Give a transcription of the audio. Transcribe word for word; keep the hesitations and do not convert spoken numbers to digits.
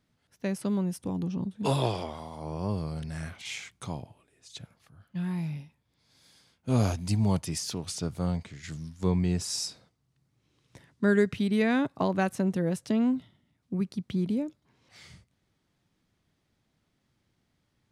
C'était ça mon histoire d'aujourd'hui. Oh, Nash, calisse, Jennifer. Ouais. Ah, oh, dis-moi tes sources avant que je vomisse. Murderpedia, All That's Interesting, Wikipédia.